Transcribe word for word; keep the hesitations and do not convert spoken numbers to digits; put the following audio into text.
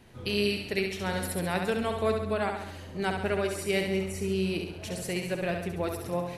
I tri člana su nadzornog odbora. Na prvoj sjednici će se izabrati vodstvo